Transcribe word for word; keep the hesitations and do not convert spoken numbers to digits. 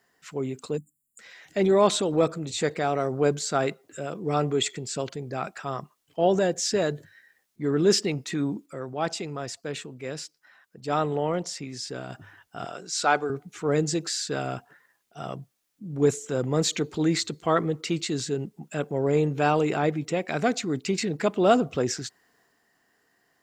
before you click. And you're also welcome to check out our website, uh, ron bush consulting dot com. All that said, you're listening to or watching my special guest, John Lawrence. He's uh, uh, cyber forensics uh, uh, with the Munster Police Department, teaches in, at Moraine Valley Ivy Tech. I thought you were teaching a couple other places.